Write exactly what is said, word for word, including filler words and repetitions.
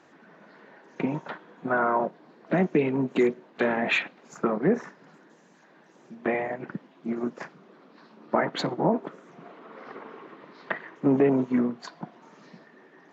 Okay, now type in get dash service, then use pipe symbol, and then use